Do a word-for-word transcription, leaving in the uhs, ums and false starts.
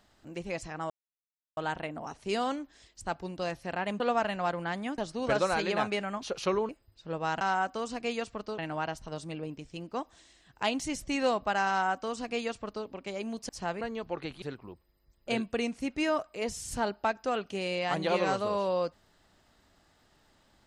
dice que se ha ganado la renovación, está a punto de cerrar, en lo va a renovar un año. Las dudas Perdona, se Elena, llevan bien o no. So, solo un... Solo va a todos aquellos por todo renovar hasta dos mil veinticinco. Ha insistido para todos aquellos por todo, porque hay mucha sabe. Un año porque es el club. En el... principio es al pacto al que han, han llegado. llegado